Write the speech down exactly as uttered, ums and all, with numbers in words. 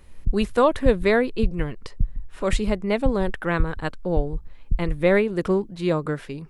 We thought her very ignorant, for she had never learnt grammar at all, and very little geography.